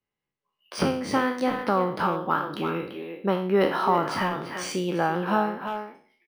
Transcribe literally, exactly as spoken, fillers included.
青山一道同雲雨，明月何曾是兩鄉。